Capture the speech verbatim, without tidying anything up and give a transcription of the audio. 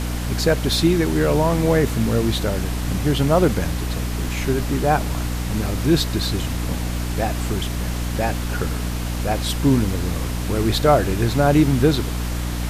except to see that we are a long way from where we started. And here's another bend to take place. Should it be that one? And now this decision point, that first bend, that curve, that spoon in the road, where we started, is not even visible.